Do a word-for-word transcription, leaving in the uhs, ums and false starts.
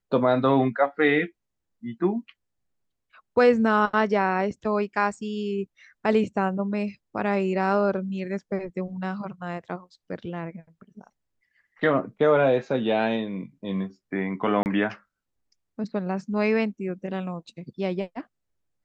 tomando un café. ¿Y tú? Pues nada, ya estoy casi alistándome para ir a dormir después de una jornada de trabajo súper larga, en verdad. ¿Qué, ho- qué hora es allá en, en, este, en Colombia? Pues son las nueve y veintidós de la noche. ¿Y allá?